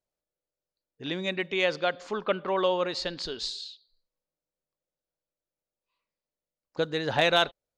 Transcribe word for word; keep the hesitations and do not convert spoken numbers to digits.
The living entity has got full control over his senses. Because there is hierarchy.